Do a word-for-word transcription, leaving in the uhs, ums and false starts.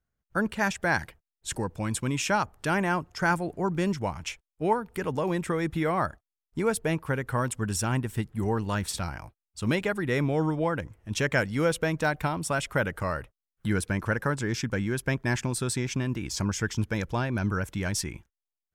Earn cash back, score points when you shop, dine out, travel, or binge watch, or get a low intro A P R. U S Bank credit cards were designed to fit your lifestyle. So make every day more rewarding and check out usbank.com slash credit card. U S Bank credit cards are issued by U S Bank National Association N D. Some restrictions may apply. Member F D I C.